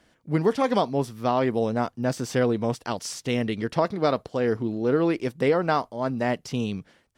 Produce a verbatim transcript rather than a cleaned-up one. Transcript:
when we're talking about most valuable and not necessarily most outstanding, you're talking about a player who literally, if they are not on that team,